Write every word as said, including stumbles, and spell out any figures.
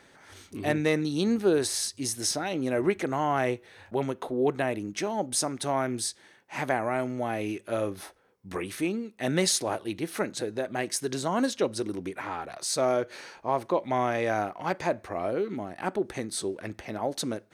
Mm-hmm. And then the inverse is the same. You know, Rick and I, when we're coordinating jobs, sometimes have our own way of briefing, and they're slightly different. So that makes the designer's jobs a little bit harder. So I've got my uh, iPad Pro, my Apple Pencil, and Penultimate